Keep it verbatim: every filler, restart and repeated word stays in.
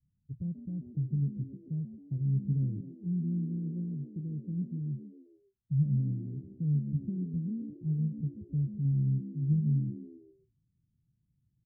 The podcast continues to success. How are you today? I'm doing very well today, thank you. Alright, so before we begin, I want to express my genuine